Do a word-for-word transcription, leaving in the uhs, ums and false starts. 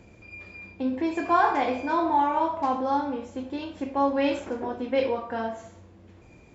in principle there is no moral problem with seeking cheaper ways to motivate workers